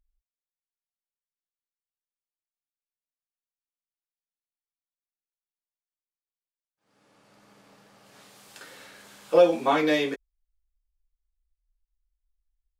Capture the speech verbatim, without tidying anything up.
Hello, my name